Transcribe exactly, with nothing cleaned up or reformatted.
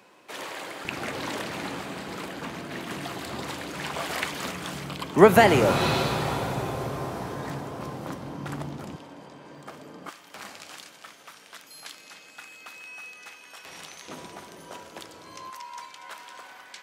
Revelio.